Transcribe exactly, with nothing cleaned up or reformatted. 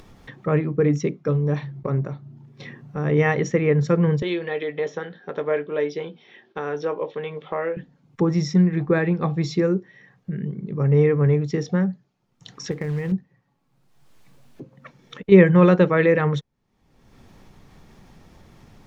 प्रहरी उपरीक्षक गंगा पन्त। यहाँ यसरी हेर्न सक्नुहुन्छ युनाइटेड नेसन तपाईँहरूको लागि चाहिँ जब ओपनिङ फर पोजिसन रिक्वायरिङ अफिसियल भनेर भनेको छ। यसमा सेकेन्ड म्यान ए हेर्नु होला तपाईँले राम्रो